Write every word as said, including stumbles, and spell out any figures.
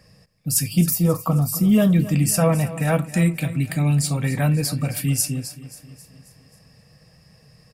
Los egipcios conocían y utilizaban este arte que aplicaban sobre grandes superficies.